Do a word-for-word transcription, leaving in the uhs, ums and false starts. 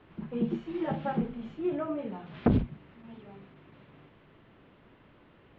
Et ici, la femme est ici et l'homme est là. Voyons.